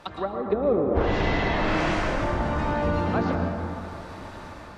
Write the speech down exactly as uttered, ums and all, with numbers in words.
Rally go!